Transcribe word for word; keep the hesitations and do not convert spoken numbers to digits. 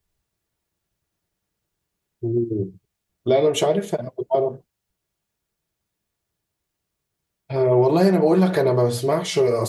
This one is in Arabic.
مم. لا انا مش عارفها، انا بعرف. آه والله انا بقول لك انا ما بسمعش